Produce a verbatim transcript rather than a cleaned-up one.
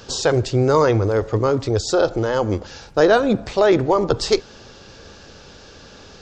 seventy-nine, when they were promoting a certain album, they'd only played one particular